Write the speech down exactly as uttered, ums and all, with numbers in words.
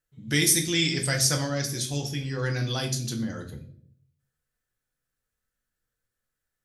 Basically, if I summarize this whole thing, you're an enlightened American.